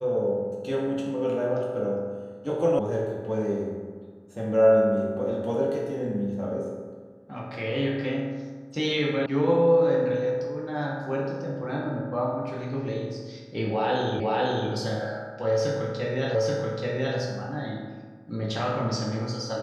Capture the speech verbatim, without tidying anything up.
quiero mucho Marvel Rivals, pero yo conozco el poder que puede sembrar en mí, el po- el poder que tiene en mí, ¿sabes? Ok, ok. Sí, bueno, yo en realidad tuve una fuerte temporada en donde jugaba mucho League of Legends. E igual, igual, o sea, podía ser cualquier día, podía ser cualquier día de la semana y me echaba con mis amigos hasta